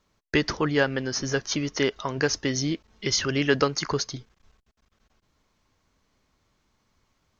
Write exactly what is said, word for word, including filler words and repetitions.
Petrolia mène ses activités en Gaspésie et sur l'île d'Anticosti.